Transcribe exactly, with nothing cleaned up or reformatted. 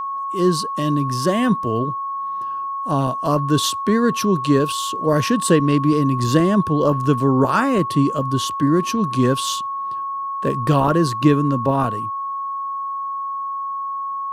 is an example uh, of the spiritual gifts, or I should say maybe an example of the variety of the spiritual gifts that God has given the body.